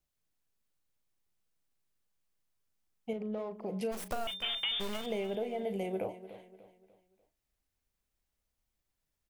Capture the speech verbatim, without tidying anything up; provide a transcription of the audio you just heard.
Qué loco. Yo estaba en el Ebro y en el Ebro